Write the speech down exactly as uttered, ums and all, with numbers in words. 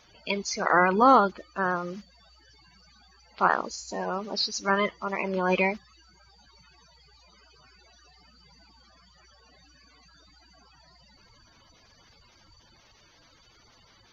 into our log um, files. So let's just run it on our emulator.